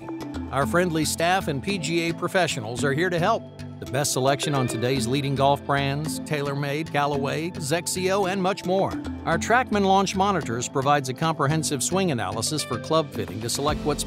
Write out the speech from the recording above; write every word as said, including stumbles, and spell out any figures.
Our friendly staff and P G A professionals are here to help. The best selection on today's leading golf brands, TaylorMade, Callaway, Zexio, and much more. Our TrackMan Launch Monitors provides a comprehensive swing analysis for club fitting to select what's